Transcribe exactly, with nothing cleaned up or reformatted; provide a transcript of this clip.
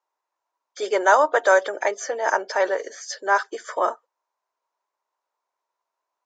Die genaue Bedeutung einzelner Anteile ist nach wie vor